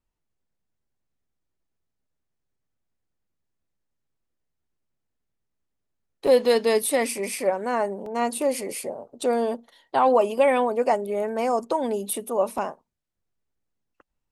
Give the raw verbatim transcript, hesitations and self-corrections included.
对对对，确实是，那那确实是，就是要我一个人，我就感觉没有动力去做饭。